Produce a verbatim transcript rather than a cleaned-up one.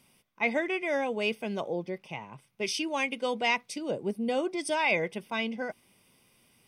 I herded her away from the older calf, but she wanted to go back to it with no desire to find her.